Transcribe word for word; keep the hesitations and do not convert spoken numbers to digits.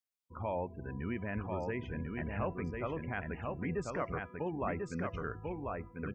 Call to the new evangelization and helping fellow Catholics rediscover full life in the church.